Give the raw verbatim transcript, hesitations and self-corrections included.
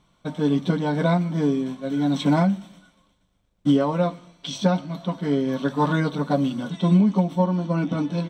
parte de la historia grande de la Liga Nacional y ahora quizás nos toque recorrer otro camino. Estoy muy conforme con el plantel